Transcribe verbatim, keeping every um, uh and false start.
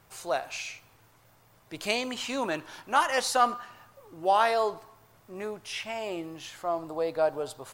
flesh, became human, not as some wild new change from the way God was before,